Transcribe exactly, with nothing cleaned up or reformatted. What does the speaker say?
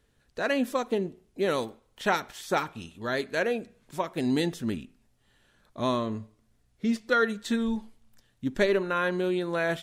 That ain't fucking, you know, chopped sake, right? That ain't fucking mincemeat. Um, he's thirty-two. You paid him nine million dollars